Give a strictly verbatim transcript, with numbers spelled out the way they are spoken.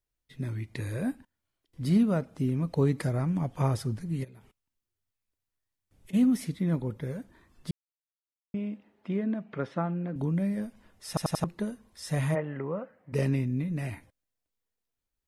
සිටින විට ජීවත් වීම කොයිතරම් අපහසුද කියලා. එහෙම සිටිනකොට මේ තියෙන ප්‍රසන්න ගුණය සසට සැහැල්ලුව දැනෙන්නේ නැහැ.